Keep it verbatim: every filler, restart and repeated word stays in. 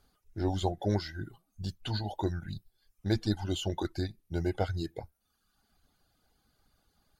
Je vous en conjure, dites toujours comme lui, mettez-vous de son côté, ne m'épargnez pas.